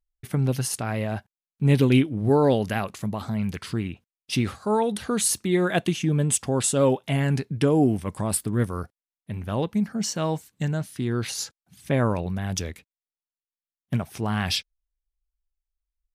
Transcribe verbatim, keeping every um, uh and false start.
from the Vastaya, Nidalee whirled out from behind the tree. She hurled her spear at the human's torso and dove across the river, enveloping herself in a fierce, feral magic. In a flash,